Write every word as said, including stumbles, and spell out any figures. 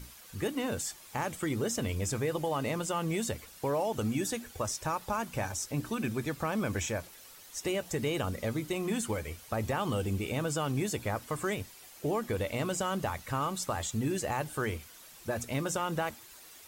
Good news. Ad-free listening is available on Amazon Music for all the music plus top podcasts included with your Prime membership. Stay up to date on everything newsworthy by downloading the Amazon Music app for free or go to amazon.com slash news ad free. That's Amazon.